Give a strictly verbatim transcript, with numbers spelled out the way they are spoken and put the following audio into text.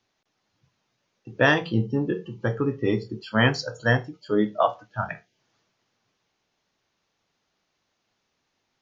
The bank intended to facilitate the trans-Atlantic trade of the time.